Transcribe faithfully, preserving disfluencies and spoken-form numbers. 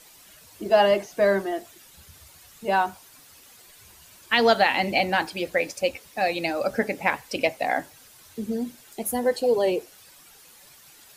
You got to experiment. Yeah. I love that. And, and not to be afraid to take, uh, you know, a crooked path to get there. Mm-hmm. It's never too late.